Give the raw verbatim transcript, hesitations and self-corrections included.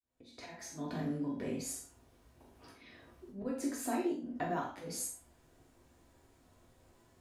text multilingual base. What's exciting about this